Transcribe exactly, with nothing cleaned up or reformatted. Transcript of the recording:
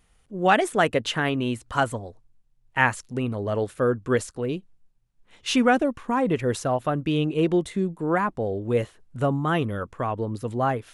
"What is like a Chinese puzzle?" asked Lena Luddleford briskly. She rather prided herself on being able to grapple with the minor problems of life.